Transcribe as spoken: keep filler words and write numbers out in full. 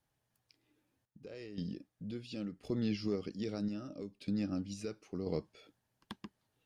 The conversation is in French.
Daei devient le premier joueur iranien à obtenir un visa pour l'Europe.